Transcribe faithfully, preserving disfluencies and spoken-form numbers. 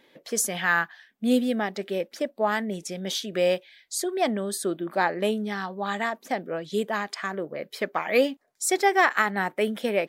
ဖြစ်စဉ်ဟာမြေပြင်မှာတကယ်ဖြစ်ပွားနေခြင်းမရှိဘဲစုမျက်နှိုးဆိုသူကလိန်ညာဝါဒဖြန့်ပြီးတော့ရေးသားထားလို့ပဲဖြစ်ပါတယ်စစ်တပ်ကအာဏာသိမ်းခဲ့တဲ့